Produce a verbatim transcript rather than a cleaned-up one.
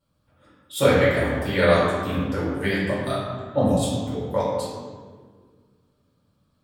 så är vi garanterat inte ovetande om vad som har pågått.